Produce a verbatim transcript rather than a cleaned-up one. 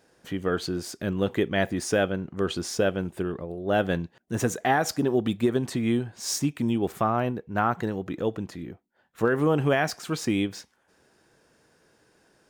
few verses and look at Matthew seven, verses seven through eleven. It says, "Ask and it will be given to you. Seek and you will find. Knock and it will be opened to you. For everyone who asks receives.